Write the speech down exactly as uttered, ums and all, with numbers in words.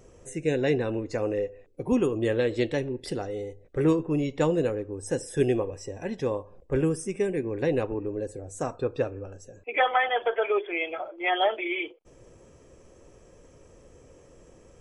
စီကံလိုက်နာမှုအကြောင်းနဲ့အခုလိုအမြန်လန်းရင်တိုက်မှုဖြစ်လာရင်ဘလို့အကူအညီတောင်းနေတာတွေကိုဆက်ဆွေးနွေးမှာပါဆရာအဲ့ဒီတော့ဘလို့စီကံတွေကိုလိုက်နာဖို့လိုမလဲဆိုတာစပြောပြပေးပါလားဆရာစီကံမိုင်းနဲ့ပတ်သက်လို့ဆိုရင်တော့အမြန်လန်းဒီ